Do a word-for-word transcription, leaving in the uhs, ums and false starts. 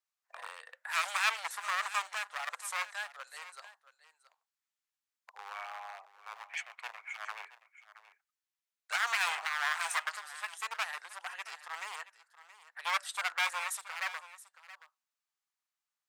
هم هل المفروض ما يعملوا انتهت وعربيات السواق انتهت ولا ايه نظام؟ هو لا مفيش مكان مفيش عربية ده اهم حاجة ما هيظبطوهم في فكرة تاني بقى هيدوسوا بقى حاجات الكترونية حاجات تشتغل بقى زي ناس الكهرباء